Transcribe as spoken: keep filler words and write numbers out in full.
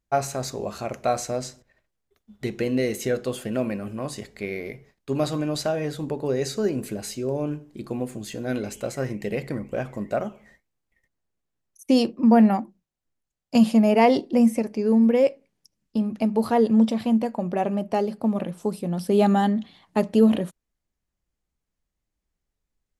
tasas o bajar tasas depende de ciertos fenómenos, ¿no? Si es que tú más o menos sabes un poco de eso, de inflación y cómo funcionan las tasas de interés que me puedas contar. Sí, bueno, en general la incertidumbre im- empuja a mucha gente a comprar metales como refugio, ¿no? Se llaman activos refugio.